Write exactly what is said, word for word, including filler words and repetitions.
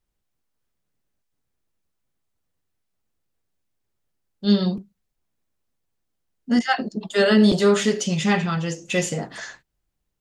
嗯，那像你觉得你就是挺擅长这这些。